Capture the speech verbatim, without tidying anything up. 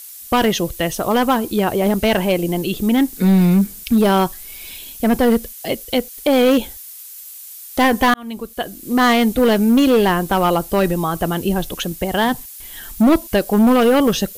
parisuhteessa oleva ja, ja ihan perheellinen ihminen. Mm. Ja, ja mä toisin, että et, et, ei. Tää, tää on niinku, tää, mä en tule millään tavalla toimimaan tämän ihastuksen perään. Mutta kun mulla oli ollut se